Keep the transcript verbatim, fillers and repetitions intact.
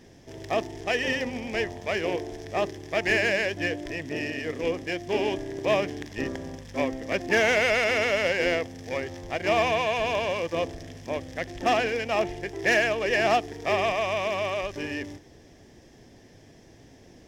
Отстоим мы в бою, нас к победе и миру ведут вожди. Кто гвозднее бой орёт, но как сталь наши белые откаты.